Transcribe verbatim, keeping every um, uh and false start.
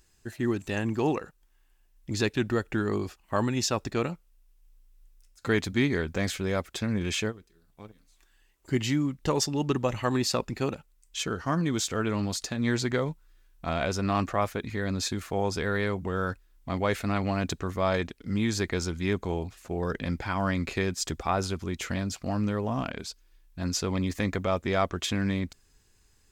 We're here with Dan Goehler, Executive Director of Harmony, South Dakota. It's great to be here. Thanks for the opportunity to share with your audience. Could you tell us a little bit about Harmony, South Dakota? Sure. Harmony was started almost ten years ago uh, as a nonprofit here in the Sioux Falls area, where my wife and I wanted to provide music as a vehicle for empowering kids to positively transform their lives. And so when you think about the opportunity